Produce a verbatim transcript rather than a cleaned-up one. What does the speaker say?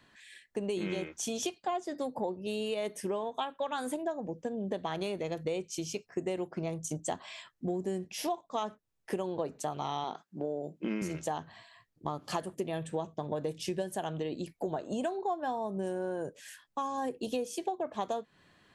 근데 이게 음, 지식까지도 거기에 들어갈 거라는 생각은 못 했는데, 만약에 내가 내 지식 그대로 그냥 진짜 모든 추억과 그런 거 있잖아. 뭐, 음, 진짜 막 가족들이랑 좋았던 거, 내 주변 사람들을 잊고 막 이런 거면은, 아, 이게 십억을 받아